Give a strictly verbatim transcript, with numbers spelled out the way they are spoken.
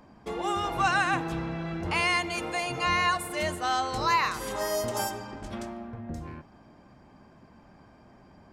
Over anything else is a laugh.